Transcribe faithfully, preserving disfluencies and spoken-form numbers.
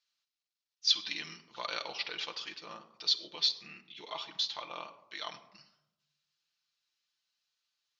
Zudem war er auch Stellvertreter des obersten Joachimsthaler Beamten.